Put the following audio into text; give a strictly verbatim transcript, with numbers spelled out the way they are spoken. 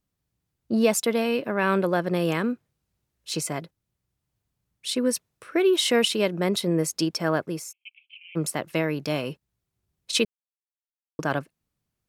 "Yesterday, around eleven a.m., she said. She was pretty sure she had mentioned this detail at least six times that very day. She'd pulled out of